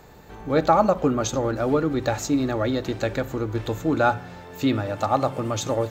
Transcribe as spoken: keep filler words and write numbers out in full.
ويتعلق المشروع الأول بتحسين نوعية التكفل بالطفولة، فيما يتعلق المشروع